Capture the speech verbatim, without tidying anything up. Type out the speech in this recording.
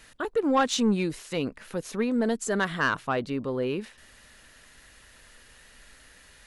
I've been watching you think for three minutes and a half, I do believe.